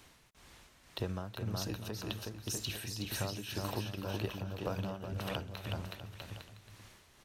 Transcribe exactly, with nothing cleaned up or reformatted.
Der Magnus-Effekt ist die physikalische Grundlage einer Bananenflanke.